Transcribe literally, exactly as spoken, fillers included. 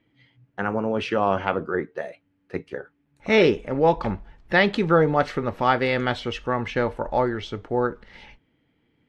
And I want to wish you all have a great day. Take care. Hey, and welcome. Thank you very much from the five A M Master Scrum Show for all your support.